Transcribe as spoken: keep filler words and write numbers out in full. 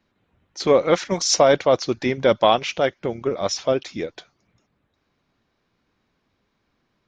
Zur Eröffnungszeit war zudem der Bahnsteig dunkel asphaltiert.